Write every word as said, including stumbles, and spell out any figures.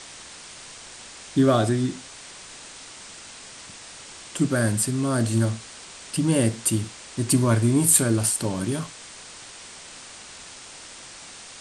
Ti va, se ti- tu pensi, immagina, ti metti e ti guardi l'inizio della storia